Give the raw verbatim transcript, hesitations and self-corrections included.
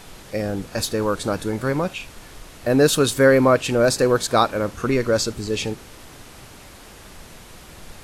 and SDayWorks not doing very much. And this was very much, you know, SDayWorks got in a pretty aggressive position.